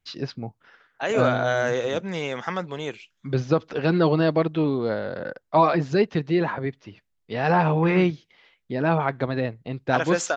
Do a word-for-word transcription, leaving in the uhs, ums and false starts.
مش اسمه. ايوه آه يا آه ابني، محمد منير. بالظبط، غنى اغنيه برضو اه آه، ازاي ترضي لي حبيبتي. يا امم لهوي، يا لهوي على الجمدان. انت عارف بص. لسه